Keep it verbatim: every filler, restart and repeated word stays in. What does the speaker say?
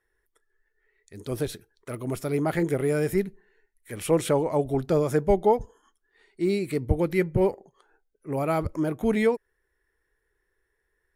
Entonces, tal como está la imagen, querría decir que el Sol se ha ocultado hace poco y que en poco tiempo lo hará Mercurio.